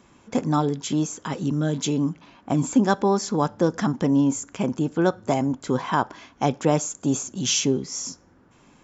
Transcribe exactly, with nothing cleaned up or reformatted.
technologies are emerging, and Singapore's water companies can develop them to help address these issues.